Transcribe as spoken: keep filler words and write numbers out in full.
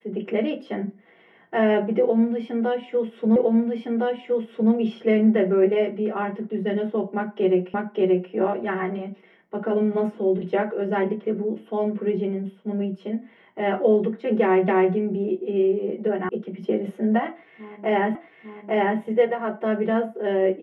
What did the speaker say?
istedikleri için. Ee, bir de onun dışında şu sunum onun dışında şu sunum işlerini de böyle bir artık düzene sokmak gerekmek gerekiyor. Yani bakalım nasıl olacak. Özellikle bu son projenin sunumu için e, oldukça ger gergin bir e, dönem ekip içerisinde. E, e, size de hatta biraz e,